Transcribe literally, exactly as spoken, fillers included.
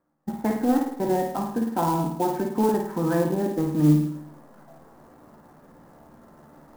The separate edit of the song was recorded for Radio Disney.